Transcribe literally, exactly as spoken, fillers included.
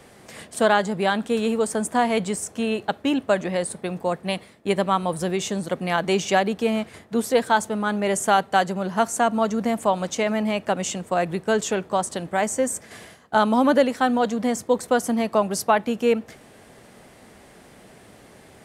स्वराज अभियान के यही वो संस्था है जिसकी अपील पर जो है सुप्रीम कोर्ट ने ये तमाम ऑब्जर्वेशंस और अपने आदेश जारी किए हैं। दूसरे खास मेहमान मेरे साथ ताजुल हक साहब मौजूद हैं, फॉर्मर चेयरमैन हैं commission for agricultural cost and prices. Mohammad Ali Khan मौजूद हैं, स्पोक्स पर्सन हैं कांग्रेस पार्टी के।